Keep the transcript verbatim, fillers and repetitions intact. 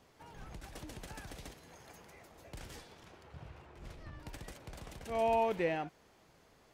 Oh, damn.